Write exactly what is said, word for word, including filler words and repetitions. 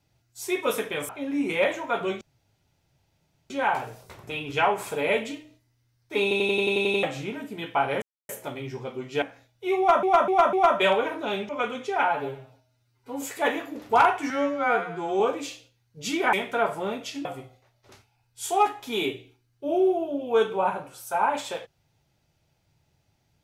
Se você pensar, ele é jogador de área. Tem já o Fred, tem a Padilha, que me parece também jogador de área, e o Abel, o Abel Hernandes, jogador de área. Então ficaria com quatro jogadores de área, centroavante. Só que o Eduardo Sacha